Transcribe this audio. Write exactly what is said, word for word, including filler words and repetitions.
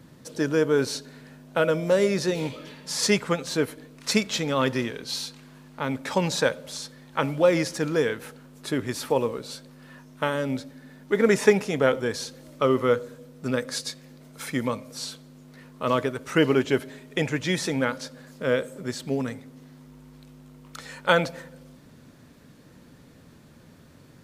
delivers an amazing sequence of teaching ideas and concepts and ways to live to his followers. And we're going to be thinking about this over the next few months. And I get the privilege of introducing that uh, this morning. And